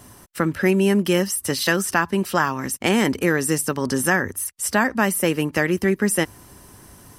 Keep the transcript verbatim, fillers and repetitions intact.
From premium gifts to show-stopping flowers and irresistible desserts, start by saving thirty-three percent.